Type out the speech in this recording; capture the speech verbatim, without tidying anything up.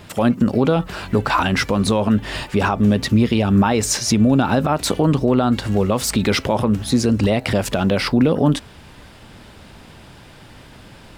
Freunden oder lokalen Sponsoren. Wir haben mit Miriam Mais, Simone Alward und Roland Wolowski gesprochen. Sie sind Lehrkräfte an der Schule und